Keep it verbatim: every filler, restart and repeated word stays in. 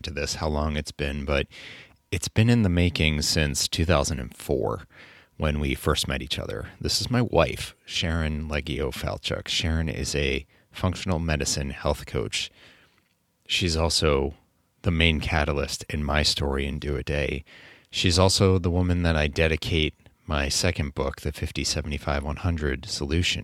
to this, how long it's been, but it's been in the making since two thousand four when we first met each other. This is my wife, Sharon Leggio-Falchuk. Sharon is a functional medicine health coach. She's also the main catalyst in my story in Do a Day. She's also the woman that I dedicate my second book, the fifty seventy-five one hundred Solution,